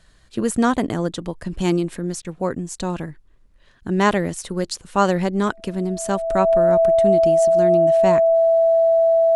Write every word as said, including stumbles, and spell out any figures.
She was not an eligible companion for Mister Wharton's daughter, a matter as to which the father had not given himself proper opportunities of learning the fact.